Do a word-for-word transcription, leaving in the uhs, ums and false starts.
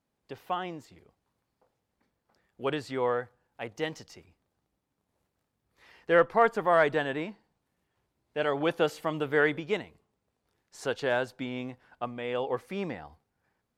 defines you? What is your identity? There are parts of our identity that are with us from the very beginning, such as being a male or female,